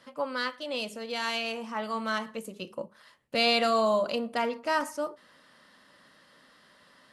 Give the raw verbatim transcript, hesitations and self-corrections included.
con máquina y eso ya es algo más específico. Pero en tal caso,